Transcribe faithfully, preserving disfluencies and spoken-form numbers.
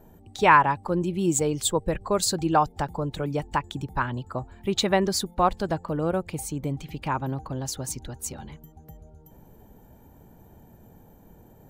Chiara condivise il suo percorso di lotta contro gli attacchi di panico, ricevendo supporto da coloro che si identificavano con la sua situazione.